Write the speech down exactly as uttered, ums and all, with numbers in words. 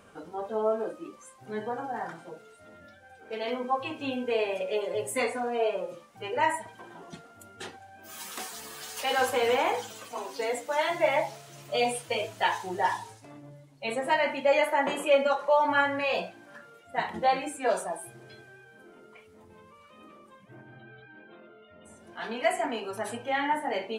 no como todos los días. No es bueno para nosotros. Tener un poquitín de eh, exceso de, de grasa. Pero se ven, como ustedes pueden ver, espectacular. Esas arepitas ya están diciendo, cómanme. Están deliciosas. Amigas y amigos, así quedan las arepitas.